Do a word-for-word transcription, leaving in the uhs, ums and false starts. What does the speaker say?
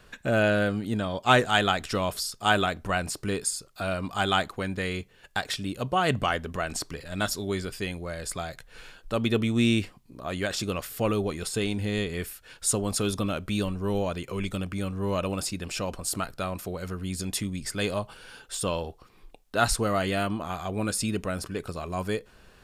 Um, you know, I, I like drafts. I like brand splits. Um, I like when they actually abide by the brand split. And that's always a thing where it's like, W W E, are you actually going to follow what you're saying here? If so-and-so is going to be on Raw, are they only going to be on Raw? I don't want to see them show up on SmackDown for whatever reason two weeks later. So that's where I am. I, I want to see the brand split because I love it.